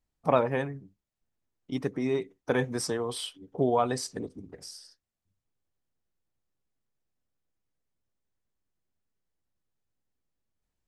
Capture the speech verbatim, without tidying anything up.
para de genio y te pide tres deseos. ¿Cuáles elegirías?